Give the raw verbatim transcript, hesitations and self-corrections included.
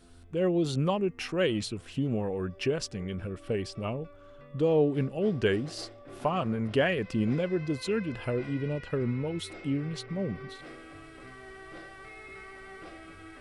There was not a trace of humor or jesting in her face now, though in old days, fun and gaiety never deserted her even at her most earnest moments.